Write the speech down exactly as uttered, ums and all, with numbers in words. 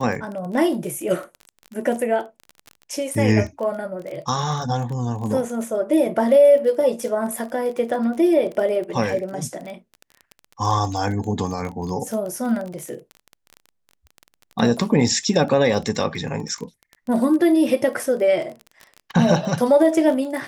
はい。あの、ないんですよ。部活が。小さい学ええ、校なので。ああ、なるほど、なるほそうど。そうそう。で、バレー部が一番栄えてたので、バレー部にはい。入りましたね。ああ、なるほど、なるほど。そう、そうなんです。あ、じゃあなんか、特に好きだからやってたわけじゃないんですか？もう本当に下手くそで、もう友達がみんな